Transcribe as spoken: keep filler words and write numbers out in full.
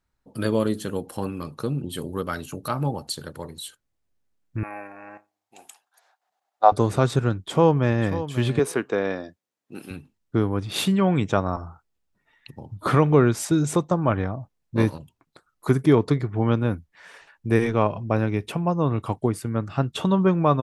레버리지로 번 만큼 이제 올해 많이 좀 까먹었지, 레버리지. 음, 나도 사실은 처음에 주식했을 때 응, 응. 그 뭐지 신용이잖아. 어, 그런 걸 쓰, 썼단 말이야. 어, 근데 어. 그게 어떻게 보면은 내가 만약에 천만 원을 갖고 있으면 한 천오백만